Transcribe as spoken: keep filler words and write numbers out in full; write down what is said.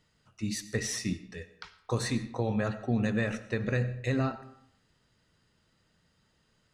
di spessite, così come alcune vertebre e la